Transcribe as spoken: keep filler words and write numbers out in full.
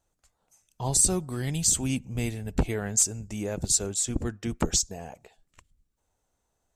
Also, Granny Sweet made an appearance in the episode Super Duper Snag.